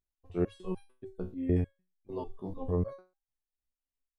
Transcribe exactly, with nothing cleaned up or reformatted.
of Italy local government.